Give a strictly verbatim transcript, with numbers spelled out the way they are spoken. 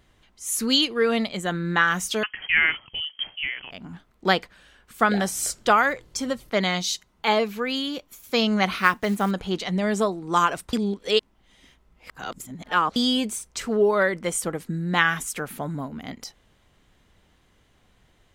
Sweet Ruin is a master. Like, from yes. the start to the finish, everything that happens on the page, and there is a lot of hiccups, and it all leads toward this sort of masterful moment.